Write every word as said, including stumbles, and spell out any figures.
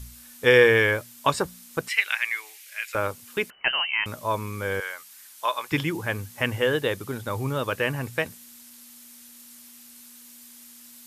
Øh, og så fortæller han jo altså frit om, øh, om det liv, han, han havde der i begyndelsen af århundredet, hvordan han fandt